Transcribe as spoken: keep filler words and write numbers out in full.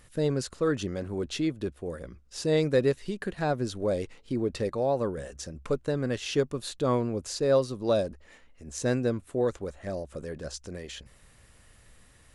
famous clergyman who achieved it for him, saying that if he could have his way, he would take all the Reds and put them in a ship of stone with sails of lead and send them forth with hell for their destination.